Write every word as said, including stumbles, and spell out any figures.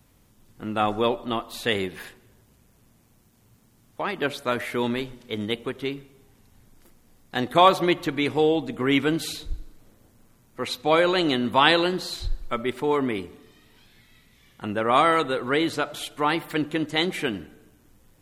and thou wilt not save. Why dost thou show me iniquity, and cause me to behold grievance? For spoiling and violence are before me, and there are that raise up strife and contention.